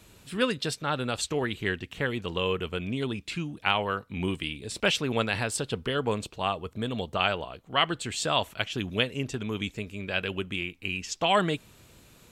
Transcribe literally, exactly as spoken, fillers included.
There's really just not enough story here to carry the load of a nearly two-hour movie, especially one that has such a bare-bones plot with minimal dialogue. Roberts herself actually went into the movie thinking that it would be a star-making